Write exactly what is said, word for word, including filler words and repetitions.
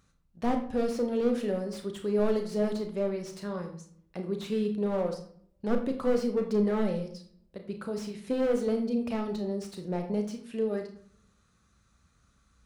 That personal influence which we all exert at various times, and which he ignores, not because he would deny it, but because he fears lending countenance to the magnetic fluid,